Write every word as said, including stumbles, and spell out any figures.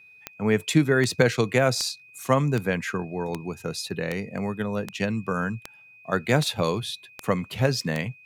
And we have two very special guests from the venture world with us today. And we're going to let Jen Byrne, our guest host from Kesnay,